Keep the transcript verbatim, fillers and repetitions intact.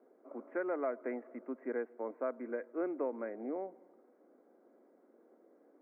cu celelalte instituții responsabile în domeniu